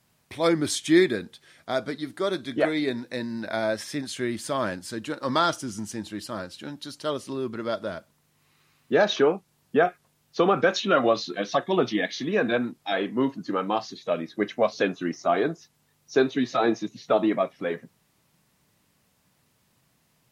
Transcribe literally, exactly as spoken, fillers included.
diploma student, uh, but you've got a degree yeah. in, in uh, sensory science, so a master's in sensory science. Do you want to just tell us a little bit about that? Yeah, sure. Yeah. So my bachelor was uh, psychology, actually, and then I moved into my master's studies, which was sensory science. Sensory science is the study about flavor.